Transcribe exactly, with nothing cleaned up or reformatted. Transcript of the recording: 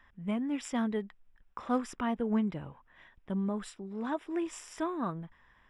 Then there sounded, close by the window, the most lovely song